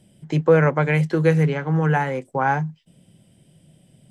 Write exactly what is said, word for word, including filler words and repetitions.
tipo de ropa crees tú que sería como la adecuada?